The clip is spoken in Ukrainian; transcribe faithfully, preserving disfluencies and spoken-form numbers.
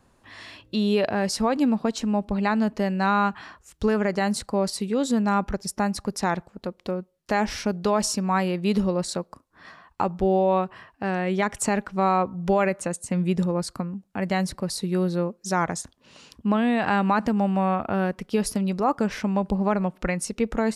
І е, сьогодні ми хочемо поглянути на вплив Радянського Союзу на протестантську церкву, тобто те, що досі має відголосок, або е, як церква бореться з цим відголоском Радянського Союзу зараз. Ми е, матимемо е, такі основні блоки, що ми поговоримо, в принципі, про